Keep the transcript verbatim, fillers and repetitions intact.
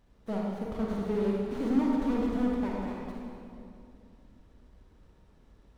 That's a possibility. It is not time to think about that.